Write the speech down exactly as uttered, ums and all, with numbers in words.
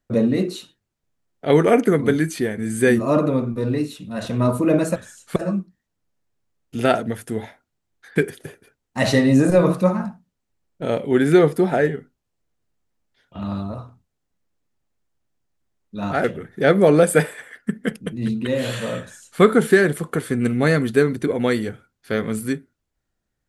بلتش. او الارض ما اتبلتش يعني ازاي؟ والارض ما اتبلتش عشان مقفوله مثلا. لا مفتوح. عشان الازازه مفتوحه. اه والازازه مفتوحه ايوه. اه. لا. عيب يا عم والله سهل. مش جايه خالص. فكر فيها، نفكر في ان الميه مش دايما بتبقى ميه، فاهم قصدي؟